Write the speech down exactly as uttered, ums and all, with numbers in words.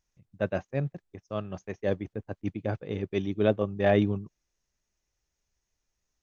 data center, que son, no sé si has visto estas típicas eh, películas donde hay un,